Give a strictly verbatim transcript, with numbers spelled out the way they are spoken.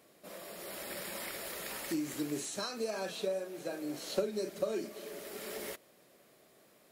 is the Messiah Hashem Zanin Soine Toich.